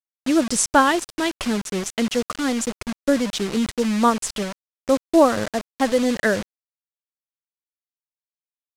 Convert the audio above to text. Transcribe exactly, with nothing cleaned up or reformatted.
You have despised my counsels, and your crimes have converted you into a monster, the horror of heaven and earth.